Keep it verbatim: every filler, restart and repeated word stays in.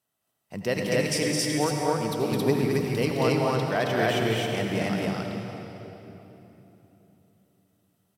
And dedicated support means we'll be with you from day one to graduation and beyond.